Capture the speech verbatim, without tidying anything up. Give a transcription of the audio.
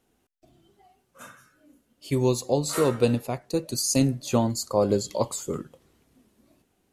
He was also a benefactor to Saint John's College, Oxford.